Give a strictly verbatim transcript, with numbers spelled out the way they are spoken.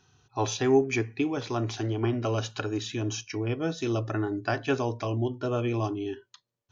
El seu objectiu és l'ensenyament de les tradicions jueves i l'aprenentatge del Talmud de Babilònia.